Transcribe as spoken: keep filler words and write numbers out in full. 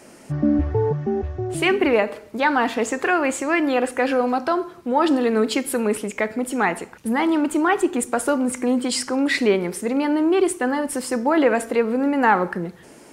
Всем привет! Я Маша Осетрова, и сегодня я расскажу вам о том, можно ли научиться мыслить как математик. Знание математики и способность к аналитическому мышлению в современном мире становятся все более востребованными навыками.